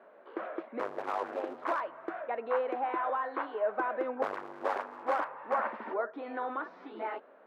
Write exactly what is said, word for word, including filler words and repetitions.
Mister Hawk ain't quite, gotta get it how I live. I've been work, work, work, work, working on my shit. Now